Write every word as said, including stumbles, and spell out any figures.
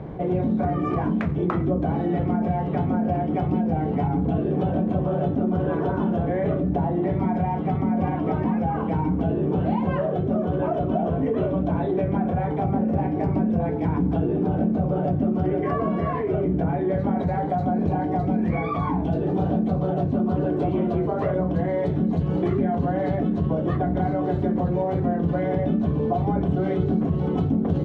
En Francia, y digo dale maraca, maraca, maraca. Dale maraca, maraca, maraca, maraca. Dale maraca, maraca, maraca. Dale maraca, maraca, maraca, maraca. Y digo dale maraca, maraca, maraca. Dale maraca, maraca, maraca. Dale maraca, maraca, maraca. Dale maraca, maraca, maraca. Y el tipo que lo que dice a ver, pues está claro que se formó el bebé. Vamos al switch.